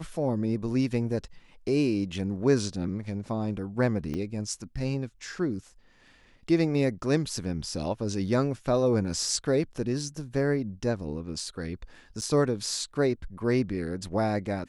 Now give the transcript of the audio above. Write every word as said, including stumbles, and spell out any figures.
before me, believing that age and wisdom can find a remedy against the pain of truth, giving me a glimpse of himself as a young fellow in a scrape that is the very devil of a scrape, the sort of scrape greybeards wag at